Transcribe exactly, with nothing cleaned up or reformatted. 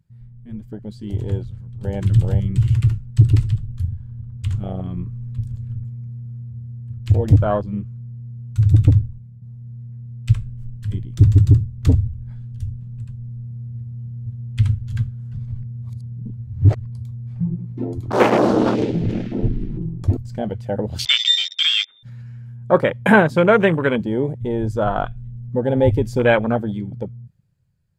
and the frequency is random range. Um, forty thousand eighty. It's kind of a terrible. Okay, so another thing we're going to do is uh, we're going to make it so that whenever you the